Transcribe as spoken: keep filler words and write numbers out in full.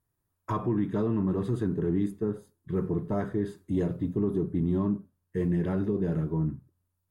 Ha publicado numerosas entrevistas, reportajes y artículos de opinión en Heraldo de Aragón.